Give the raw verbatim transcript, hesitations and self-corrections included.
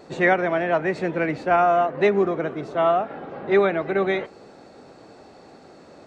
Llegar de manera descentralizada, desburocratizada, y bueno, creo que